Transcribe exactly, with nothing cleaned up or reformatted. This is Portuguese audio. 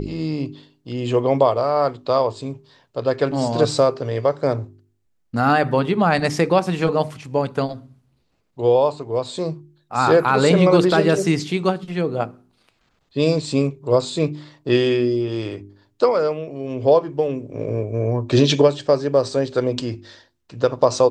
e, e jogar um baralho e tal, assim, pra dar aquela Nossa. desestressada também, é bacana. Não, é bom demais, né? Você gosta de jogar um futebol, então? Gosto, gosto sim. Se é Ah, toda além de semana ali a gostar de gente. assistir, gosta de jogar. Sim, sim, gosto sim. E... Então, é um, um hobby bom, um- um- que a gente gosta de fazer bastante também, que, que dá para passar